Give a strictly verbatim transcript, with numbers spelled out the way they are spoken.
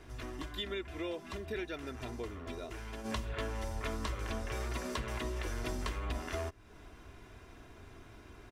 입김을 불어 형태를 잡는 방법입니다.